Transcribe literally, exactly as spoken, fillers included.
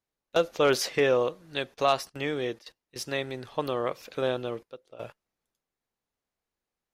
Butler's Hill, near Plas Newydd, is named in honour of Eleanor Butler.